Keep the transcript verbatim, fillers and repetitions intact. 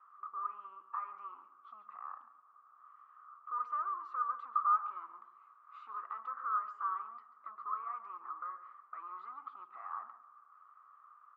employee I D keypad. For Sally the server to clock in, she would enter her assigned employee I D number by using the keypad.